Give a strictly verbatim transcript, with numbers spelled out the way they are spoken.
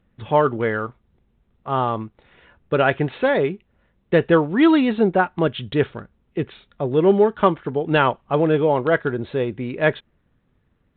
hardware. Um, but I can say that there really isn't that much different. It's a little more comfortable. Now, I want to go on record and say the X